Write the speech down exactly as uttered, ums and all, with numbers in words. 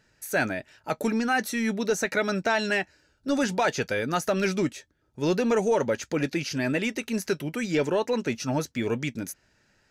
сцени. А кульмінацією буде сакраментальне «ну ви ж бачите, нас там не ждуть». Володимир Горбач, політичний аналітик Інституту євроатлантичного співробітництва.